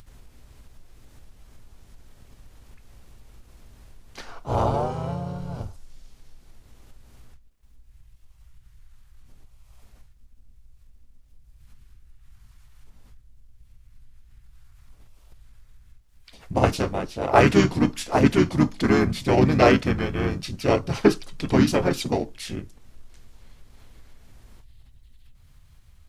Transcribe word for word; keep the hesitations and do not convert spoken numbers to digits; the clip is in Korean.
아. 맞아, 맞아. 아이돌 그룹, 아이돌 그룹들은 진짜 어느 나이 되면은 진짜 할- 더 이상 할 수가 없지.